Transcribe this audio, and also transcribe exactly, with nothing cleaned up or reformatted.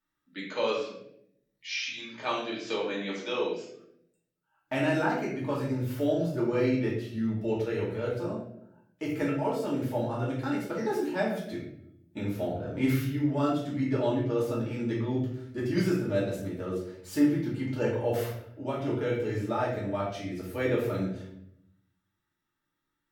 because she encountered so many of those. And I like it because it informs the way that you portray your character. It can also inform other mechanics, but it doesn't have to inform them. If you want to be the only person in the group that uses the madness meters, simply to keep track of what your character is like and what she is afraid of, and